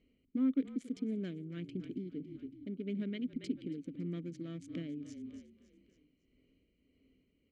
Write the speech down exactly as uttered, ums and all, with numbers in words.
Margaret was sitting alone writing to Edith and giving her many particulars of her mother's last days.